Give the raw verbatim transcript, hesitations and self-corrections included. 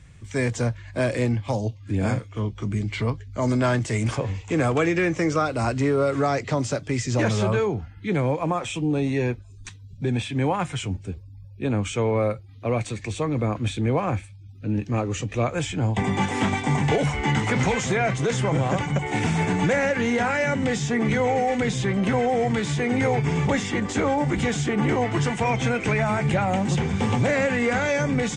Theatre uh, in Hull, yeah, uh, could, could be in Truk, on the nineteenth. Oh. You know, when you're doing things like that, do you uh, write concept pieces on yes, the road? Yes, I do. You know, I might suddenly uh, be missing my wife or something, you know, so uh, I write a little song about missing my wife, and it might go something like this, you know. Oh, you can pulse the air to this one, man. Mary, I am missing you, missing you, missing you, wishing to be kissing you, but unfortunately I can't. Mary, I am missing